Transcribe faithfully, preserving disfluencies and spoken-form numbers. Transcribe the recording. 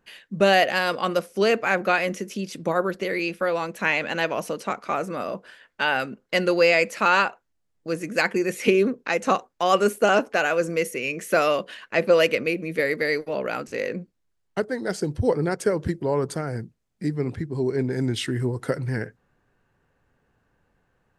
But um, on the flip, I've gotten to teach barber theory for a long time, and I've also taught Cosmo. Um, and the way I taught was exactly the same. I taught all the stuff that I was missing. So I feel like it made me very, very well-rounded. I think that's important. And I tell people all the time, even people who are in the industry who are cutting hair,